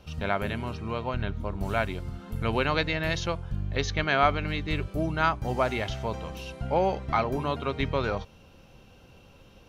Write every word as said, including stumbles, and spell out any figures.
que la veremos luego en el formulario. Lo bueno que tiene eso es que me va a permitir una o varias fotos o algún otro tipo de objeto.